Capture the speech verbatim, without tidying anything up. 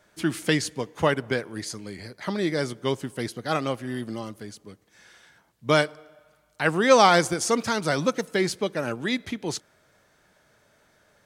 through Facebook quite a bit recently. How many of you guys go through Facebook? I don't know if you're even on Facebook. But I realized that sometimes I look at Facebook and I read people's